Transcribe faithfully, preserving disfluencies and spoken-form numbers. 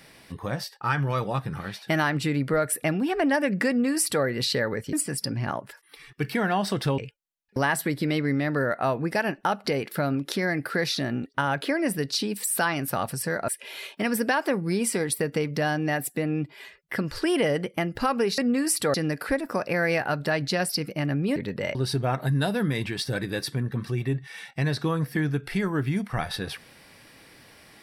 Quest. I'm Roy Walkenhorst. And I'm Judy Brooks. And we have another good news story to share with you. System Health. But Kieran also told... Last week, you may remember, uh, we got an update from Kiran Krishnan. Uh, Kiran is the Chief Science Officer, of, and it was about the research that they've done that's been completed and published a news story in the critical area of digestive and immune today. It's about another major study that's been completed and is going through the peer review process.